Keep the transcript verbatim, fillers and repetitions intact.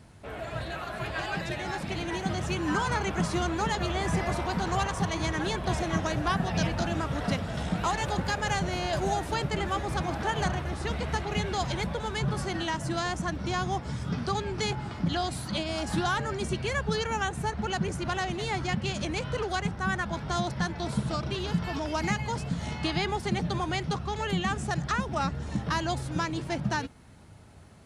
Chilenos que le vinieron a decir no a la represión, no a la violencia, por supuesto no a los allanamientos en el Guaymapo, territorio mapuche. Ahora con cámara de Hugo Fuentes les vamos a mostrar la represión que está ocurriendo en estos momentos en la ciudad de Santiago, donde los eh, ciudadanos ni siquiera pudieron avanzar por la principal avenida, ya que en este lugar estaban apostados tanto zorrillos como guanacos, que vemos en estos momentos cómo le lanzan agua a los manifestantes.